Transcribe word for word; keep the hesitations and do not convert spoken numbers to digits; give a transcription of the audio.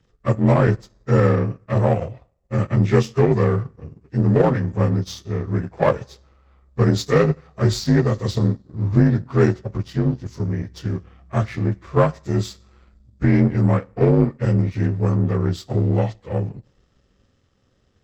at night uh, at all, uh, and just go there in the morning when it's uh, really quiet. But instead, I see that as a really great opportunity for me to actually practice being in my own energy when there is a lot of